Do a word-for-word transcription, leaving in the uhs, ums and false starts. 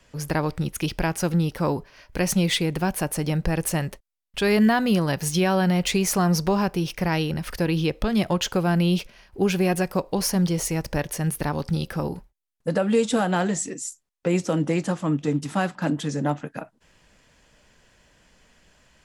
zdravotníckych pracovníkov, presnejšie dvadsaťsedem percent, čo je na míle vzdialené číslam z bohatých krajín, v ktorých je plne očkovaných už viac ako osemdesiat percent zdravotníkov. The W H O analysis based on data from twenty-five countries in Africa